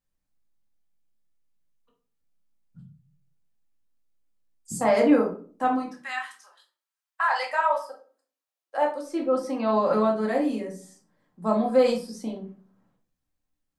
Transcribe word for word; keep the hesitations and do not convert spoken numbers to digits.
Sério? Tá muito perto. Ah, legal. É possível, sim, eu, eu adoraria. Vamos ver isso, sim.